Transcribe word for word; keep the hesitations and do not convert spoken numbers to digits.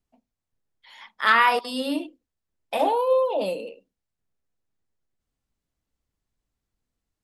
Aí, é.